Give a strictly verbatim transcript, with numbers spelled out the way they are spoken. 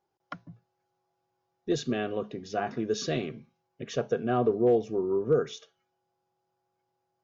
This man looked exactly the same, except that now the roles were reversed.